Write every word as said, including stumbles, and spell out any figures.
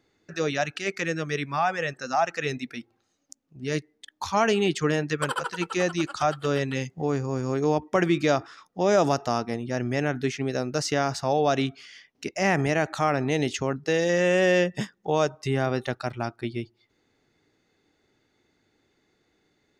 दो यार क्या करें दो, मेरी माँ मेरा इंतजार करें दी पई, ये खाड़ ही नहीं छोड़े थे मैंने पतरी कह दी खाद दो इन्हें। ओए होए होए वो अप्पड़ भी गया, ओए अवत आ गए यार मेरे नाल दुश्मनी तक दसिया सौ वारी कि ए मेरा खाड़ ने नहीं छोड़ते। ओ दिया टक्कर लग गई।